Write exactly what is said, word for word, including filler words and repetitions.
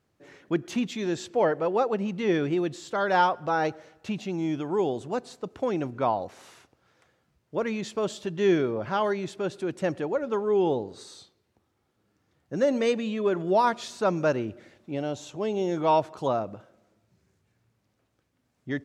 would teach you the sport, but what would he do? He would start out by teaching you the rules. What's the point of golf? What are you supposed to do? How are you supposed to attempt it? What are the rules? And then maybe you would watch somebody, you know, swinging a golf club. Your